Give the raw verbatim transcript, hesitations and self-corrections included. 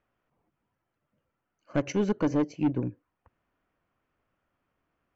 Хочу заказать еду.